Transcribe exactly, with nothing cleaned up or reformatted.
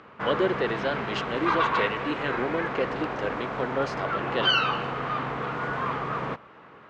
Mother तेरेसान missionaries of charity हें Roman Catholic धर्मीक मंडळ स्थापन केलें.